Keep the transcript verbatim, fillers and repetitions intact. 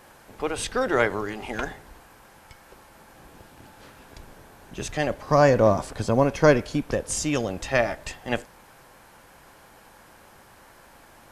put a screwdriver in here. Just kind of pry it off, because I want to try to keep that seal intact. And if